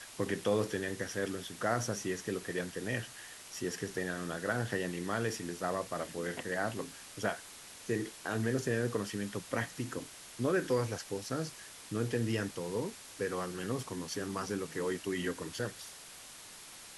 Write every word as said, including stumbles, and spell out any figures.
porque todos tenían que hacerlo en su casa si es que lo querían tener, si es que tenían una granja y animales y les daba para poder crearlo. O sea, ten, al menos tenían el conocimiento práctico, no de todas las cosas, no entendían todo, pero al menos conocían más de lo que hoy tú y yo conocemos.